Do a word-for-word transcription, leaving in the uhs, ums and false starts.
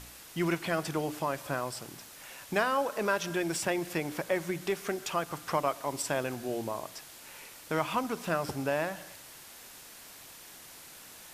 you would have counted all five thousand. Now imagine doing the same thing for every different type of product on sale in Walmart. There are one hundred thousand there,